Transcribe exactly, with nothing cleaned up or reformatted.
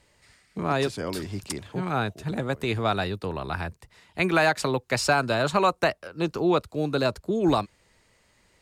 Hyvä jut- se oli hikin. Hyvä, että helvetin hyvällä jutulla lähetti. En kyllä jaksa lukea sääntöjä. Jos haluatte nyt uudet kuuntelijat kuulla,